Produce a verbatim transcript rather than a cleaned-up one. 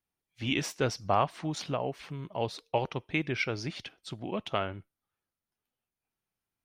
Wie ist das Barfußlaufen aus orthopädischer Sicht zu beurteilen?